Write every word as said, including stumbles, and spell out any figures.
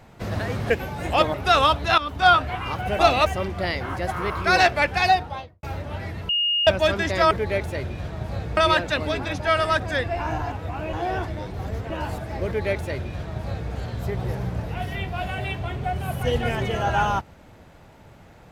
Abdam, abdam, abdam. After some time, just wait. Tale, tale. Sometime to that side. forty-five টাকা বাচ্চা। Go to that side. Sit there. Same আছে দাদা।